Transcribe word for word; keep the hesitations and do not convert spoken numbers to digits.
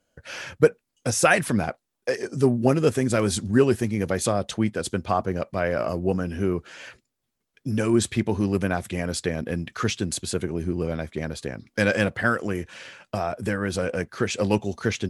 But aside from that, the one of the things I was really thinking of, I saw a tweet that's been popping up by a, a woman who knows people who live in Afghanistan, and Christians specifically who live in Afghanistan. And, and apparently uh, there is a, a, Christ, a local Christian